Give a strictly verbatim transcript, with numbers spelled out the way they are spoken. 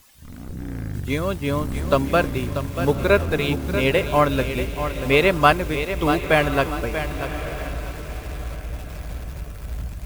ਜਿਉਂ-ਜਿਉਂ ਸਤੰਬਰ ਦੀ ਮੁਕਰਰ ਤਰੀਕ ਨੇੜੇ ਆਉਣ ਲੱਗੀ, ਮੇਰੇ ਮਨ ਵਿੱਚ ਧੂਹ ਪੈਣ ਲੱਗ ਪਈ।